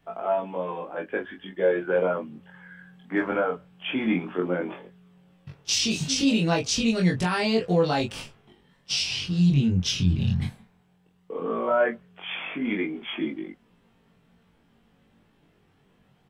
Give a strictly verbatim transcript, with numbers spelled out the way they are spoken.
I'm, uh, I texted you guys that I'm giving up cheating for Lent. Che cheating, like cheating on your diet, or like cheating, cheating? Like cheating, cheating.